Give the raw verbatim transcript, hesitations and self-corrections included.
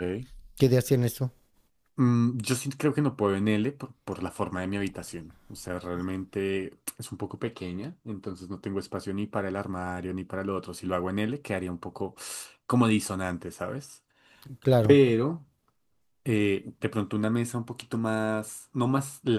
Ok. ¿Qué días tienes tú? Mm, yo sí creo que no puedo en L por, por la forma de mi habitación. O sea, realmente es un poco pequeña, entonces no tengo espacio ni para el armario ni para lo otro. Si lo hago en L, quedaría un poco como disonante, ¿sabes? Claro. Pero eh, de pronto una mesa un poquito más, no más